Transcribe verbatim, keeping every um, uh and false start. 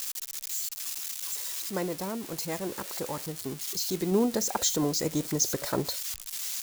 Meine Damen und Herren Abgeordneten, ich gebe nun das Abstimmungsergebnis bekannt.